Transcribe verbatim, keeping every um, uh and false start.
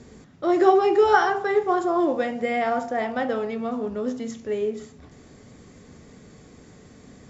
oh my god oh my god I finally found someone who went there I was like am I the only one who knows this place